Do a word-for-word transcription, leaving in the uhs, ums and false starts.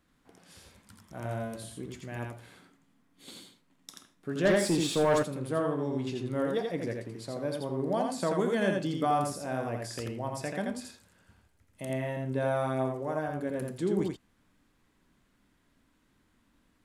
Uh, switch map. Projects is sourced and observable, which is mirror. Yeah, exactly. So that's what we want. So we're going to debounce, uh, like, say, one second. And uh, what I'm going to do